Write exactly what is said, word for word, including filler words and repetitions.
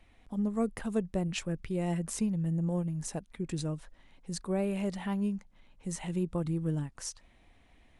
On the rug-covered bench where Pierre had seen him in the morning sat Kutuzov, his grey head hanging, his heavy body relaxed.